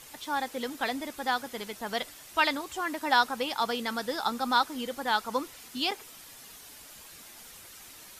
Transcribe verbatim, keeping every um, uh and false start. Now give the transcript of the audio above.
கலாச்சாரத்திலும் கலந்திருப்பதாக தெரிவித்த அவர், பல நூற்றாண்டுகளாகவே அவை நமது அங்கமாக இருப்பதாகவும் இயற்கை